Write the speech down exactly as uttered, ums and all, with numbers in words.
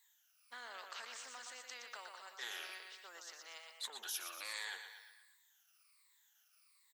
なんだろう、カリスマ性というかを感じる人ですよね。そうですよね。